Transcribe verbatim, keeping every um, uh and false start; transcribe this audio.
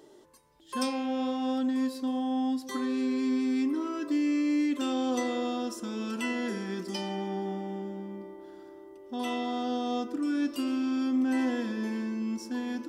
Jamais son esprit ne dira sa raison. À droite mène ses